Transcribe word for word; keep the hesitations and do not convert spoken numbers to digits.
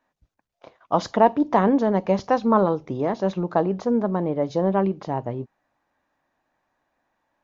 Els crepitants en aquestes malalties es localitzen de manera generalitzada i